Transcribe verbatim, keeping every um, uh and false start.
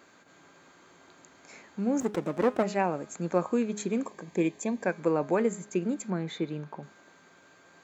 музыка добро пожаловать неплохую вечеринку как перед тем как была более застегните мою ширинку